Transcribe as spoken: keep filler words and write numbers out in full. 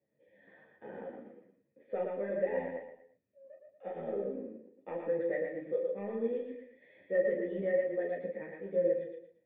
software that um, offers fantasy football leagues doesn't need as much capacity during the